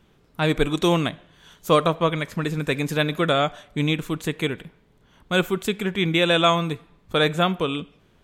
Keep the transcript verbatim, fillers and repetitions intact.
అవి పెరుగుతూ ఉన్నాయి. సో అవుట్ ఆఫ్ పాకెట్ ఎక్స్పెండిచర్ని తగ్గించడానికి కూడా యూ నీడ్ ఫుడ్ సెక్యూరిటీ. మరి ఫుడ్ సెక్యూరిటీ ఇండియాలో ఎలా ఉంది? For example